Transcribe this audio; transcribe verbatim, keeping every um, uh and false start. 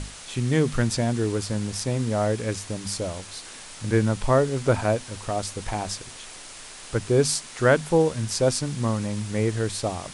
She knew Prince Andrew was in the same yard as themselves, and in a part of the hut across the passage. But this dreadful, incessant moaning made her sob.